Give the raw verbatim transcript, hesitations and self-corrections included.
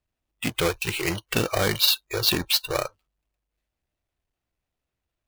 die deutlich älter als er selbst waren.